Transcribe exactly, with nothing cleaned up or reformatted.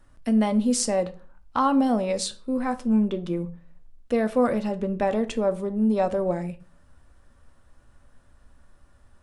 And then he said, Ah, Melius, who hath wounded you? Therefore it had been better to have ridden the other way.